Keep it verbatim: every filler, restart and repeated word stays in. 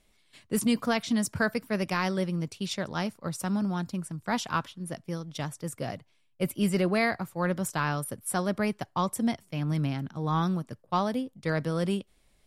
This new collection is perfect for the guy living the t-shirt life or someone wanting some fresh options that feel just as good. It's easy to wear, affordable styles that celebrate the ultimate family man, along with the quality, durability,